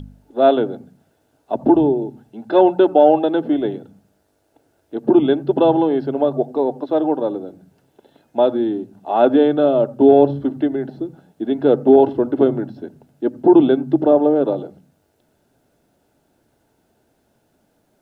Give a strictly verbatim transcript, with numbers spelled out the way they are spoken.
రాలేదండి. అప్పుడు ఇంకా ఉంటే బాగుండనే ఫీల్ అయ్యారు. ఎప్పుడు లెంత్ ప్రాబ్లం ఈ సినిమాకి ఒక్క ఒక్కసారి కూడా రాలేదండి. మాది ఆది అయినా టూ అవర్స్ ఫిఫ్టీ మినిట్స్, ఇది ఇంకా టూ అవర్స్ ట్వంటీ ఫైవ్ మినిట్సే. ఎప్పుడు లెంత్ ప్రాబ్లమే రాలేదు.